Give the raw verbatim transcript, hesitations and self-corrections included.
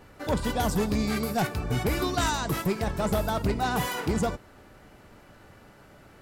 Posto de gasolina, vem do lado, tem a casa da prima Isa.